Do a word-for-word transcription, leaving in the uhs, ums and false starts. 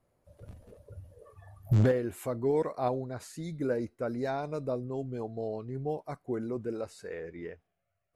Belfagor ha una sigla italiana dal nome omonimo a quello della serie.